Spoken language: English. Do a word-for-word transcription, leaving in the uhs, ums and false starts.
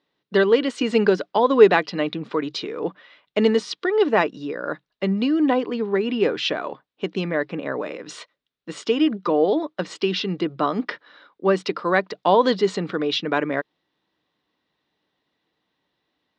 Their latest season goes all the way back to nineteen forty-two, and in the spring of that year, a new nightly radio show hit the American airwaves. The stated goal of Station Debunk was to correct all the disinformation about America.